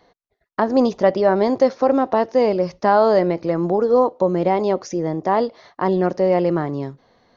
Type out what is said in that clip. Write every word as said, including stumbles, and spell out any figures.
Administrativamente forma parte del estado de Mecklemburgo-Pomerania Occidental, al norte de Alemania.